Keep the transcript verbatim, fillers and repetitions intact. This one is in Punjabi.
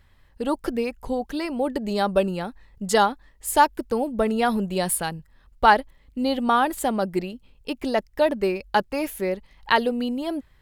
ਰੁੱਖ ਦੇ ਖੋਖਲੇ ਮੁੱਢ ਦੀਆਂ ਬਣੀਆਂ ਜਾਂ ਸੱਕ ਤੋਂ ਬਣੀਆਂ ਹੁੰਦੀਆਂ ਸਨ, ਪਰ ਨਿਰਮਾਣ ਸਮੱਗਰੀ ਇੱਕ ਲੱਕੜ ਦੇ ਅਤੇ ਫਿਰ ਐਲੂਮੀਨੀਅਮ